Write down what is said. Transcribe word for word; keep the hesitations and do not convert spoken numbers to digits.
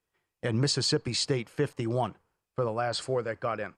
and Mississippi State fifty-one for the last four that got in.